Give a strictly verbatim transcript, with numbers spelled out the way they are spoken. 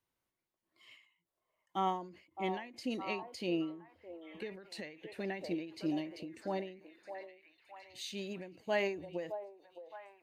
Um, in nineteen eighteen, give or take, between nineteen eighteen and nineteen twenty, she even played with